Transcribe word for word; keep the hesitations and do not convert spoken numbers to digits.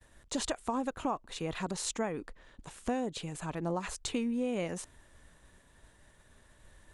Just at five o'clock she had had a stroke, the third she has had in the last two years.